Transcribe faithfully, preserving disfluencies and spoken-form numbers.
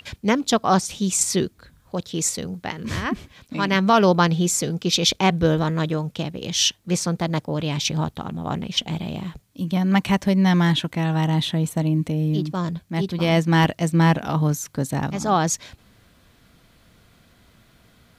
Nem csak azt hisszük, hogy hiszünk benne, hanem valóban hiszünk is, és ebből van nagyon kevés. Viszont ennek óriási hatalma van és ereje. Igen, meg hát, hogy nem mások elvárásai szerint éljünk. Így van. Mert így ugye van. Ez már, ez már ahhoz közel van. Ez az.